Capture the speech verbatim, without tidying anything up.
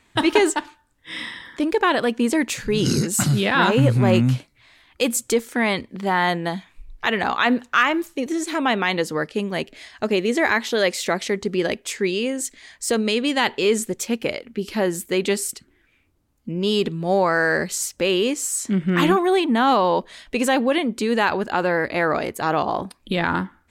Because think about it, like these are trees, yeah, right? Mm-hmm. Like it's different than, I don't know. I'm I'm this is how my mind is working. Like, okay, these are actually like structured to be like trees. So maybe that is the ticket because they just need more space. Mm-hmm. I don't really know because I wouldn't do that with other aeroids at all. Yeah.